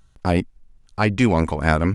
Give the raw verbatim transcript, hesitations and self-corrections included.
I, I do, Uncle Adam.